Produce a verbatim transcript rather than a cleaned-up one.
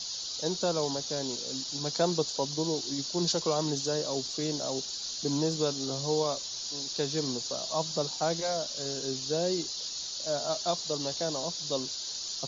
انت لو مكاني، المكان بتفضله يكون شكله عامل ازاي او فين؟ او بالنسبة اللي هو كجيم، فافضل حاجة آه، ازاي آه، افضل مكان او افضل